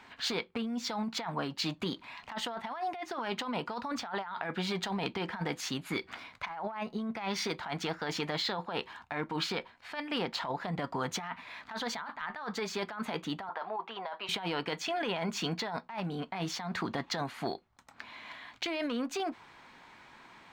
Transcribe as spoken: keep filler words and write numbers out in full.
是兵凶战危之地。他说，台湾应该作为中美沟通桥梁，而不是中美对抗的棋子。台湾应该是团结和谐的社会，而不是分裂仇恨的国家。他说，想要达到这些刚才提到的目的呢，必须要有一个清廉、勤政、爱民、爱乡土的政府。至于民进